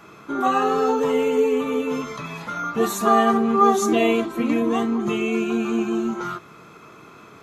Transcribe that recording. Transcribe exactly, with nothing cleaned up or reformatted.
Valley, this land was made for you and me.